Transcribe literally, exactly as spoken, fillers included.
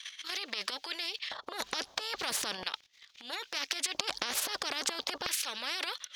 Delivery ବେଗକୁ ନେଇ ମୁଁ ଅତି ପ୍ରସନ୍ନ। ମୋ ପ୍ୟାକେଜଟି ଆଶା କରାଯାଉଥିବା ସମୟର